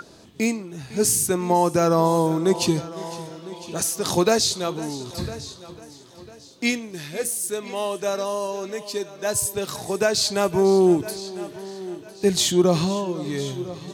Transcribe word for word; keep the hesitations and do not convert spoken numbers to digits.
این حس مادرانه که دست خودش نبود، این حس مادرانه که دست خودش نبود، دلشوره های